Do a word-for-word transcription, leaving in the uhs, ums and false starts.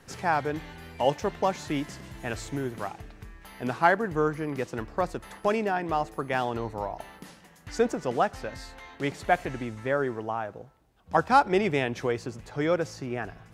cabin, ultra plush seats, and a smooth ride. And the hybrid version gets an impressive twenty-nine miles per gallon overall. Since it's a Lexus, we expect it to be very reliable. Our top minivan choice is the Toyota Sienna.